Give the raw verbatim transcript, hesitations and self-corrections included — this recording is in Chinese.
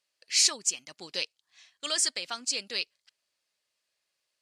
受减的部队。俄罗斯北方舰队